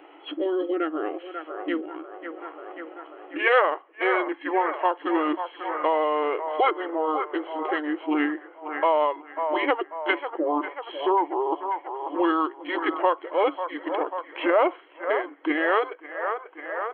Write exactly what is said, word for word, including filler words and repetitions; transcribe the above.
or whatever else you want. Yeah, and if you want to talk to us uh, slightly more instantaneously, um, we have a Discord server where you can talk to us, you can talk to Jeff and Dan,